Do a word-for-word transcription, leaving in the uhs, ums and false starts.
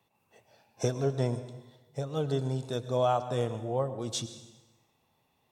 Hitler didn't, Hitler didn't need to go out there and war, which he,